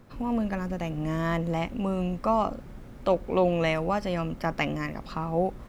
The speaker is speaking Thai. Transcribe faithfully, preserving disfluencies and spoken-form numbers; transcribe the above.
เพราะว่ามึงกำลังจะแต่งงานและมึงก็ตกลงแล้วว่าจะยอมจะแต่งงานกับเขา